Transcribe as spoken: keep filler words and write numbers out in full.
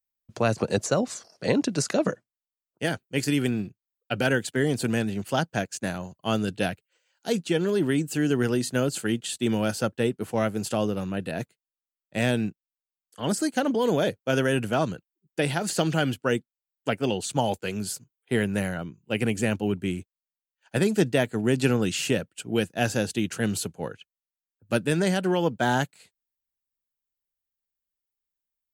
plasma itself and to discover. Yeah, makes it even a better experience when managing Flatpaks now on the deck. I generally read through the release notes for each SteamOS update before I've installed it on my deck, and honestly kind of blown away by the rate of development. They have sometimes break like little small things here and there. Um, like an example would be, I think the deck originally shipped with S S D trim support, but then they had to roll it back.